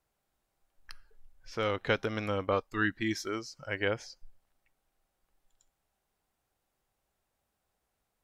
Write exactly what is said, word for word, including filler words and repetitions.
So cut them into about three pieces, I guess.